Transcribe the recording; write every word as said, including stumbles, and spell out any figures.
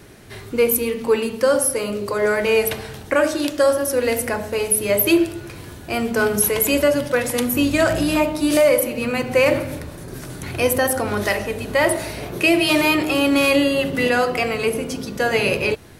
de circulitos en colores rojitos, azules, cafés y así. Entonces sí está súper sencillo, y aquí le decidí meter estas como tarjetitas que vienen en el blog, en el ese chiquito de el